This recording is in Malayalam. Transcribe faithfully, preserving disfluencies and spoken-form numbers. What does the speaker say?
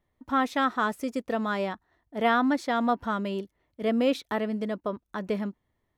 ഭാഷാ ഹാസ്യചിത്രമായ രാമ ശാമ ഭാമയിൽ രമേഷ് അരവിന്ദിനൊപ്പം അദ്ദേഹം